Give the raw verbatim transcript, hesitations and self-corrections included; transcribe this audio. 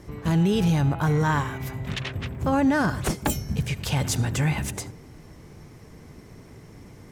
I need him alive. Or not, if you catch my drift.